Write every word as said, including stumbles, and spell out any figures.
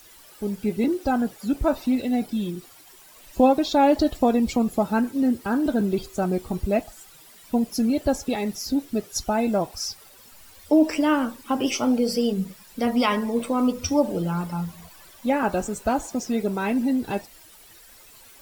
und gewinnt damit super viel Energie. Vorgeschaltet vor dem schon vorhandenen anderen Lichtsammelkomplex funktioniert das wie ein Zug mit zwei Loks. Oh klar, hab ich schon gesehen. Da wie ein Motor mit Turbolader. Ja, das ist das, was wir gemeinhin als